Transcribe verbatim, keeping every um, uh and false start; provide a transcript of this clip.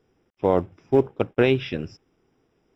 for food corporations.